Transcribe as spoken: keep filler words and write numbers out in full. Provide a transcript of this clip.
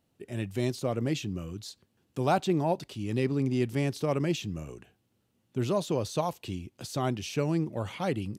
and advanced automation modes, the latching Alt key enabling the advanced automation mode. There's also a soft key assigned to showing or hiding